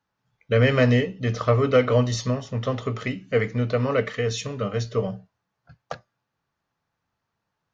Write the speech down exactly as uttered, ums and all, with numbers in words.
La même année, des travaux d'agrandissement sont entrepris avec notamment la création d'un restaurant.